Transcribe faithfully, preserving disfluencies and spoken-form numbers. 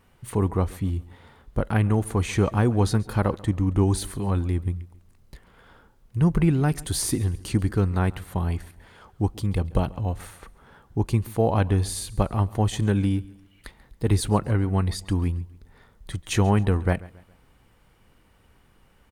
photography, but I know for sure I wasn't cut out to do those for a living. Nobody likes to sit in a cubicle nine to five, working their butt off, working for others, but unfortunately, that is what everyone is doing, to join the rat